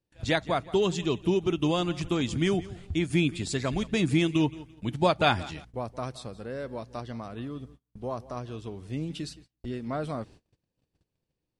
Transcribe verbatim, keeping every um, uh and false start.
dia quatorze de outubro do ano de dois mil e vinte. Seja muito bem-vindo, muito boa tarde. Boa tarde, Sodré, boa tarde, Amarildo, boa tarde aos ouvintes, e mais uma vez